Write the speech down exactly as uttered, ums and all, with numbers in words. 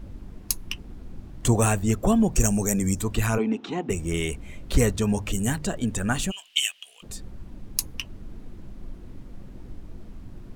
Tugathie kwamukira mugeni witu kiharo-ini kia ndege kia Jomo Kenyatta International Airport.